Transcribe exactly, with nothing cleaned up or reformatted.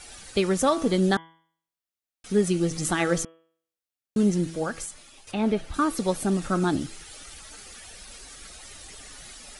They resulted in nothing. Lizzie was desirous of spoons and forks, and if possible, some of her money.